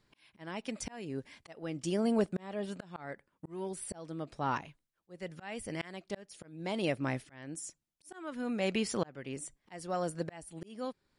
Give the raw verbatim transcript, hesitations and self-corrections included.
And I can tell you that when dealing with matters of the heart, rules seldom apply. With advice and anecdotes from many of my friends, some of whom may be celebrities, as well as the best legal,